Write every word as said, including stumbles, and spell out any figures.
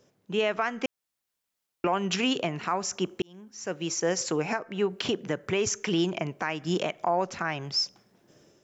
The advantage of laundry and housekeeping services to help you keep the place clean and tidy at all times.